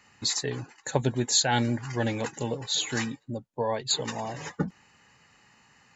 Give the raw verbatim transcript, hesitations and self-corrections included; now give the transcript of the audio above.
These two, covered with sand, running up the little street in the bright sunlight.